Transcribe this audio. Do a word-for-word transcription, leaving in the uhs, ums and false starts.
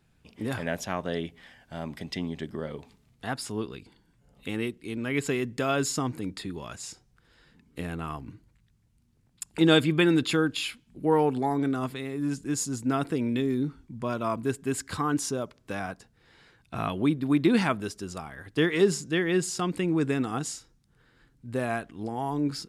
Yeah. And that's how they um, continue to grow. Absolutely. And it, and like I say, it does something to us. And, um, you know, if you've been in the church world long enough, it is, this is nothing new, but uh, this this concept that uh, we we do have this desire. There is there is something within us that longs